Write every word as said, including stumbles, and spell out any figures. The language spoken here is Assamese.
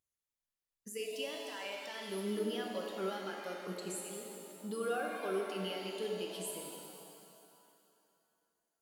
যেতিয়া তাই এটা লুংলুঙীয়া পথৰুৱা বাটত উঠিছিল, দূৰৰ সৰু তিনিআলিটোত দেখিছিল